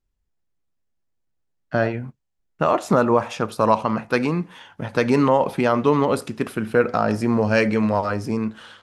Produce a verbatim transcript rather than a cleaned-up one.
ايوه. لا، ارسنال وحشه بصراحه، محتاجين محتاجين ناقص، في عندهم ناقص كتير في الفرقه، عايزين مهاجم وعايزين